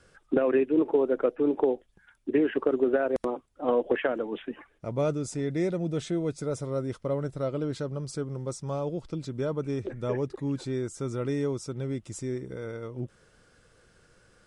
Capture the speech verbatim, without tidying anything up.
دا اوریدونکو د کتونکو ډیر شکرګزار یم او خوشاله اوسئ. آباد اوسئ. ډیر مو د شی و چې را سره د خبرونه تر غلې شبنم صاحب نو بس ما غوښتل چې بیا به دعوت کو چې څه زړې او څه نوې کیسې